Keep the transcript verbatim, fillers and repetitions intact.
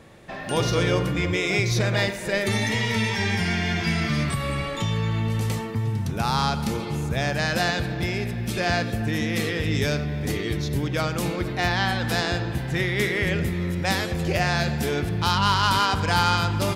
Mosolyogni mégsem egyszerű, látod, szerelem, mit tettél, jöttél, s ugyanúgy elmentél, nem kell több ábrándot.